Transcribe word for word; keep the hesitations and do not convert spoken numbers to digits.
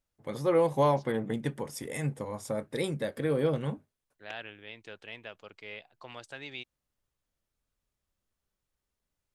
Pues nosotros hemos jugado por el veinte por ciento, o sea, treinta creo yo, ¿no? Claro, el veinte o treinta, porque como está dividido